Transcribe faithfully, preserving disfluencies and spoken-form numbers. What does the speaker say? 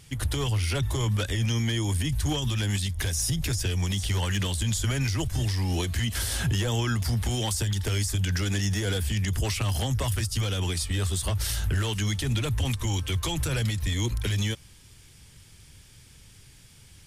Victor Jacob est nommé aux Victoires de la musique classique, cérémonie qui aura lieu dans une semaine jour pour jour. Et puis Yarol Poupeau, ancien guitariste de John Hallyday, à l'affiche du prochain Rempart Festival à Bressuire. Ce sera lors du week-end de la Pentecôte. Quant à la météo, les nuages